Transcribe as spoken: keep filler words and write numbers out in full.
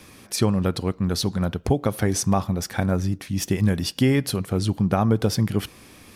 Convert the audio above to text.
Aktion unterdrücken, das sogenannte Pokerface machen, dass keiner sieht, wie es dir innerlich geht und versuchen damit das in den Griff